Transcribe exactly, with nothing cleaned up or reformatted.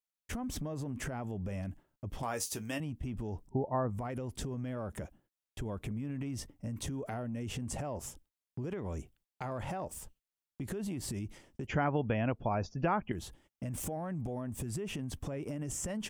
Trump's Muslim travel ban applies to many people who are vital to America, to our communities, and to our nation's health. Literally, our health. Because, you see, the travel ban applies to doctors, and foreign-born physicians play an essential